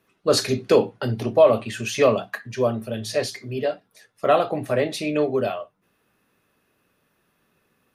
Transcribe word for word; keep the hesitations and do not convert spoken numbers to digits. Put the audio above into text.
L'escriptor, antropòleg i sociòleg Joan Francesc Mira farà la conferència inaugural.